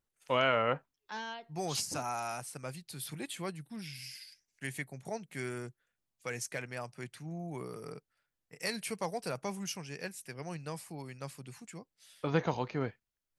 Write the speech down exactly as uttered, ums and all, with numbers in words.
Ouais, ouais, ouais. Ah, Bon, tu- ça, ça m'a vite saoulé, tu vois. Du coup, je je lui ai fait comprendre que fallait se calmer un peu et tout. euh. Et elle, tu vois, par contre, elle a pas voulu changer. Elle, c'était vraiment une info, une info de fou, tu vois. Ah, d'accord, ok, ouais.